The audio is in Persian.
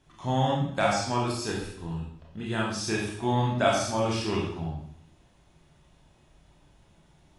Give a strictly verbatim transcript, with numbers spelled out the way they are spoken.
کن دستمال رو سفت کن. میگم سفت کن دستمال رو شل کن.